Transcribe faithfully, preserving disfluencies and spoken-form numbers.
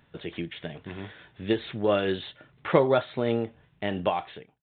That's a huge thing. Mm-hmm. This was pro wrestling and boxing.